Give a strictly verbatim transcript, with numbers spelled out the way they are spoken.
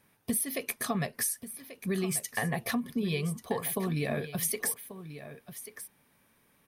Pacific Comics Pacific released Comics an accompanying portfolio an accompanying of six portfolio of six